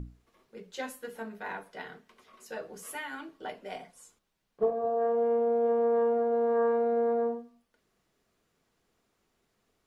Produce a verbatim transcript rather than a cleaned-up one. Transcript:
with just the thumb valve down. So it will sound like this.